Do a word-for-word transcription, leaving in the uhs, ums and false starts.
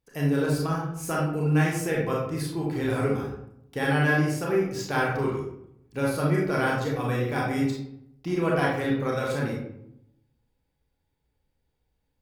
एन्जलसमा सन् उन्नाइस सय बत्तिसको खेलहरूमा क्यानाडाली सबै स्टार टोली र संयुक्त राज्य अमेरिकाबिच तिनवटा खेल प्रदर्शनी।